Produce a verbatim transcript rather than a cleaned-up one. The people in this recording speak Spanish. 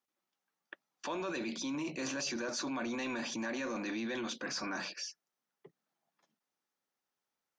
Fondo de Bikini es la ciudad submarina imaginaria donde viven los personajes.